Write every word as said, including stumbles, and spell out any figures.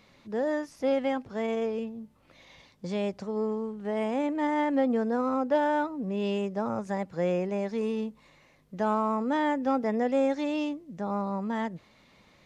de sévères prés. J'ai trouvé ma mignonne endormie dans un pré les ris, dans ma dentelle les ris, dans ma